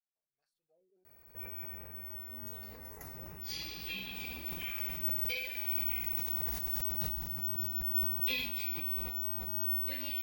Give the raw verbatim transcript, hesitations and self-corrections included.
Nein, was ist das?